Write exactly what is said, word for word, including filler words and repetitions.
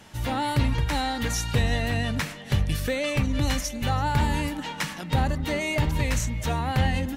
Finally understand your famous line about a day I'd face in time.